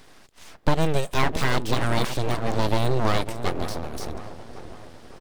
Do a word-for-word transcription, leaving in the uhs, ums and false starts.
But in the iPad generation that we live in, like, that makes no sense.